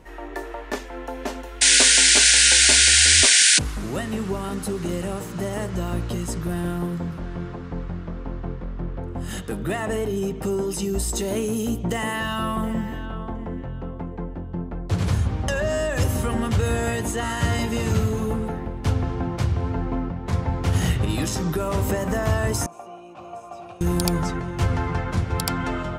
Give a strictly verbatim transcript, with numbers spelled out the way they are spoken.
When you want to get off that darkest ground, but gravity pulls you straight down. Earth from a bird's eye view, you should grow feathers.